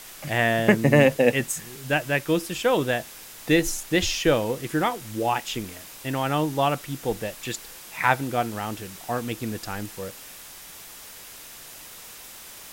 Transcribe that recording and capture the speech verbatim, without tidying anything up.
And it's that that goes to show that this this show, if you're not watching it, you know, I know a lot of people that just haven't gotten around to it, aren't making the time for it.